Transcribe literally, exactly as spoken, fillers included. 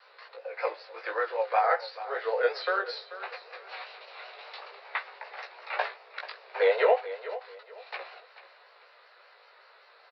It comes with the original box, original inserts, manual, manual.